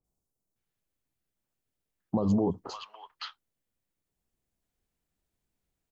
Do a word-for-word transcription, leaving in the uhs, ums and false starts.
مظبوط.